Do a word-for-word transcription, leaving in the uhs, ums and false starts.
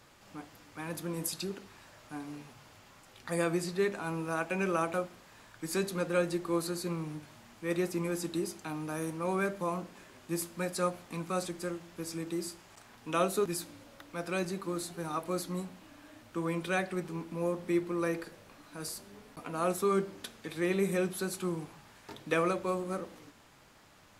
Management Institute, and I have visited and attended a lot of research methodology courses in various universities, and I nowhere found this much of infrastructure facilities. And also this methodology course offers me to interact with more people like us, and also it, it really helps us to develop our